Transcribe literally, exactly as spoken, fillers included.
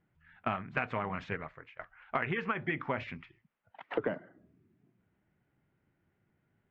Um, that's all I want to say about Fred Schauer. All right, here's my big question to you. Okay.